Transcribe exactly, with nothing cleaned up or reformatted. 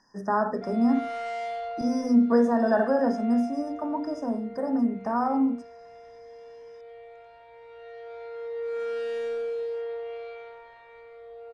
Estaba pequeña y pues a lo largo de los años sí como que se ha incrementado mucho.